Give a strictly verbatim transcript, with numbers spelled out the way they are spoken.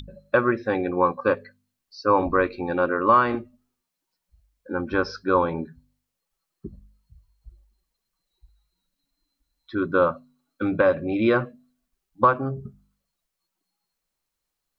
everything in one click. So I'm breaking another line, and I'm just going to the Embed Media button,